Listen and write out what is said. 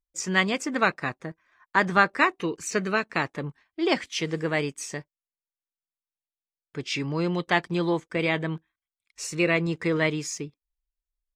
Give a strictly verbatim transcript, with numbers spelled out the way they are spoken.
нанять адвоката. Адвокату с адвокатом легче договориться. Почему ему так неловко рядом с Вероникой Ларисой?